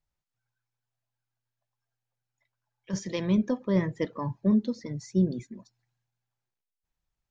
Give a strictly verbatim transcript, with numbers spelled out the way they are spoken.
Los elementos pueden ser conjuntos en sí mismos.